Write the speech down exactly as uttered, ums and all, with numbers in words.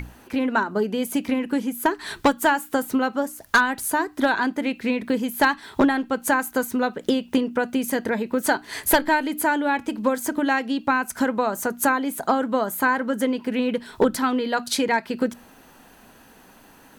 ऋणमा वैदेशिक ऋणको हिस्सा पचास दशमलव आठ सात र आन्तरिक ऋणको हिस्सा उनापचास दशमलव एक तीन प्रतिशत रहेको छ। सरकारले चालू आर्थिक वर्षको लागि पाँच खर्ब सत्तालिस अर्ब सार्वजनिक ऋण उठाउने लक्ष्य राखेको